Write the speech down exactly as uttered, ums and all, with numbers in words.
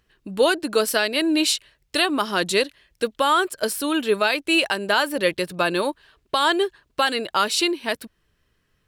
بودھ گۄسانین نِش ترٛےٚ مہاجر تہٕ پانٛژھ اصوٗل رِوایتی اندازٕ رٔٹِتھ بنٛیوٚو پانہٕ پنٕنۍ آشِنۍ ہیتھ۔